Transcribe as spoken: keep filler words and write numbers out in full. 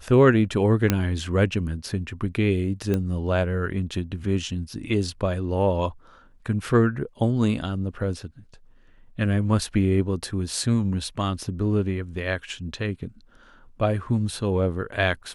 Authority to organize regiments into brigades and the latter into divisions is by law conferred only on the President, and I must be able to assume responsibility of the action taken by whomsoever acts